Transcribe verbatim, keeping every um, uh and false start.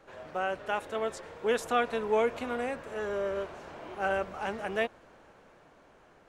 But afterwards, we started working on it, uh, um, and, and then